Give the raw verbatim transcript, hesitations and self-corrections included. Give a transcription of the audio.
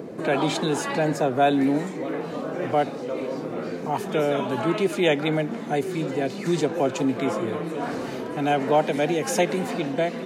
Traditional strengths are well known, but after the duty-free agreement, I feel there are huge opportunities here. And I've got a very exciting feedback